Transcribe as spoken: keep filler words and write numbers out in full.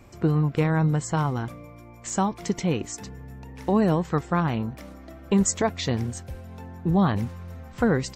tablespoon garam masala. Salt to taste. Oil for frying. Instructions. one. First,